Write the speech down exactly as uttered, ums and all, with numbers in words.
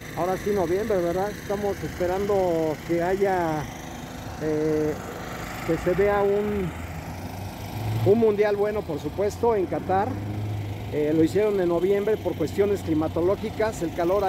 Ahora sí, noviembre, ¿verdad? Estamos esperando que haya, eh, que se vea un, un mundial bueno, por supuesto, en Qatar. Eh, lo hicieron en noviembre por cuestiones climatológicas, el calor